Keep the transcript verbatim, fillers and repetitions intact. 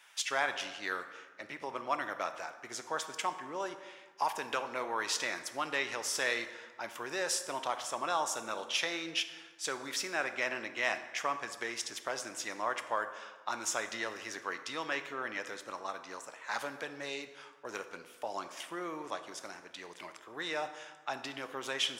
strategy here, and people have been wondering about that. Because of course with Trump, you really often don't know where he stands. One day he'll say, I'm for this, then he'll talk to someone else, and that'll change. So we've seen that again and again. Trump has based his presidency in large part on this idea that he's a great deal maker, and yet there's been a lot of deals that haven't been made or that have been falling through, like he was going to have a deal with North Korea on denuclearization.